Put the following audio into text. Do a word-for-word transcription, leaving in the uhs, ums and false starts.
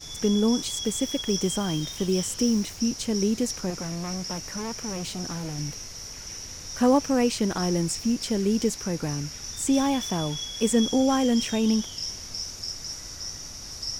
has been launched specifically designed for the Esteemed Future Leaders program run by Cooperation Ireland. Cooperation Ireland's Future Leaders program, C I F L, is an all-Ireland training